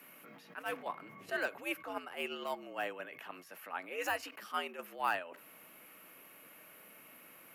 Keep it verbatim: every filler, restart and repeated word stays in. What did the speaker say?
and I won. So look, we've come a long way when it comes to flying. It is actually kind of wild.